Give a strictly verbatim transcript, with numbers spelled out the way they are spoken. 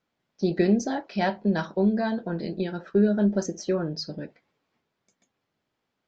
Die Günser kehrten nach Ungarn und in ihre früheren Positionen zurück.